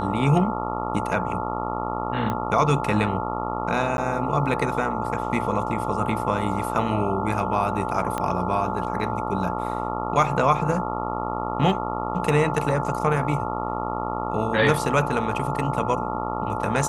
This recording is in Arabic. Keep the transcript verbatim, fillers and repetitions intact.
خليهم يتقابلوا، مم. يقعدوا يتكلموا. آه مقابلة كده فاهم، خفيفة لطيفة ظريفة، يفهموا بيها بعض، يتعرفوا على بعض، الحاجات دي كلها واحدة واحدة. ممكن انت تلاقيها بتقتنع بيها، وفي ايوه. نفس الوقت لما تشوفك انت برضه متماسك